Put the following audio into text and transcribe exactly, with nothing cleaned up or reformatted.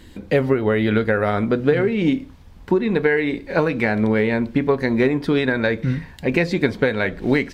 everywhere you look around, but very put in a very elegant way, and people can get into it, and like mm. I guess you can spend like weeks